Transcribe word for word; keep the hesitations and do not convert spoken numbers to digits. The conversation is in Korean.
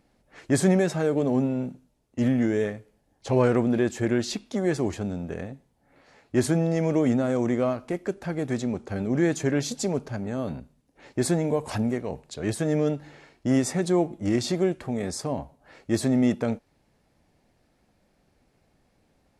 예수님의 사역은 온 인류의 저와 여러분들의 죄를 씻기 위해서 오셨는데 예수님으로 인하여 우리가 깨끗하게 되지 못하면, 우리의 죄를 씻지 못하면 예수님과 관계가 없죠. 예수님은 이 세족 예식을 통해서 예수님이 이 땅